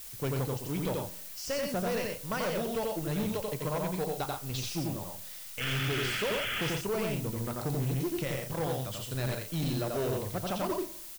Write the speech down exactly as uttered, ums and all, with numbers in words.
quel che ho costruito, senza avere mai avuto un aiuto economico da nessuno. E in questo, costruendomi una community che è pronta a sostenere il lavoro che facciamo noi,